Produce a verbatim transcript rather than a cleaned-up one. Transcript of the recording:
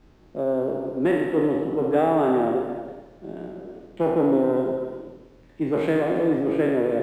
međusobno sukobljavanja tokom izvršenja ove